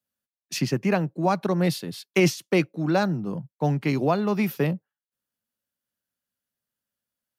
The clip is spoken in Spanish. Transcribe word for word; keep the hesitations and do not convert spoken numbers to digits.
si se tiran cuatro meses especulando con que igual lo dice,